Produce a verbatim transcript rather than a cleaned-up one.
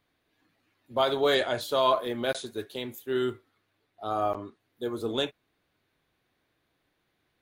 By the way, I saw a message that came through. Um, there was a link